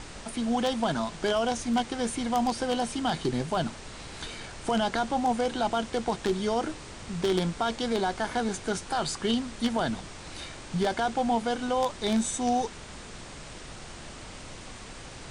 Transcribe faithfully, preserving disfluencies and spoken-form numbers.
figura. Y bueno, pero ahora sin más que decir, vamos a ver las imágenes. Bueno, bueno acá podemos ver la parte posterior del empaque de la caja de este Starscream. Y bueno, y acá podemos verlo en su